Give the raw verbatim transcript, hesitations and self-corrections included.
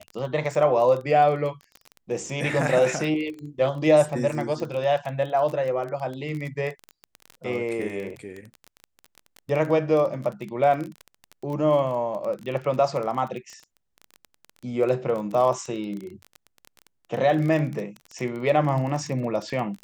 Entonces tienes que ser abogado del diablo, decir y contradecir, ya un día defender sí, una sí, cosa, sí. otro día defender la otra, llevarlos al límite. Eh, okay, okay. Yo recuerdo en particular, uno, yo les preguntaba sobre la Matrix, y yo les preguntaba si, que realmente, si viviéramos en una simulación,